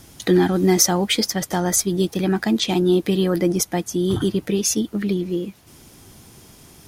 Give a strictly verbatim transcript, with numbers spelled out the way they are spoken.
Международное сообщество стало свидетелем окончания периода деспотии и репрессий в Ливии.